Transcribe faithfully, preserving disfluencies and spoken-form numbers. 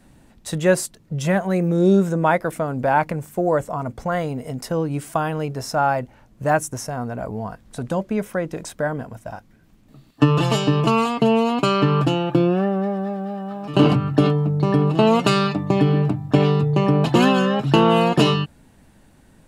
to just gently move the microphone back and forth on a plane until you finally decide that's the sound that I want. So don't be afraid to experiment with that.